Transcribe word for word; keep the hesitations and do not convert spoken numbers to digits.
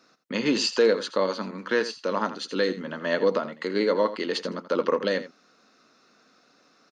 Meie ühises tegevuskavas on konkreetsete lahenduste leidmine meie kodanike kõige pakilistematele probleemidele.